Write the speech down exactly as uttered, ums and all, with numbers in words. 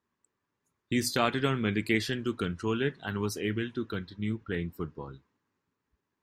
He started on medication to control it and was able to continue playing football.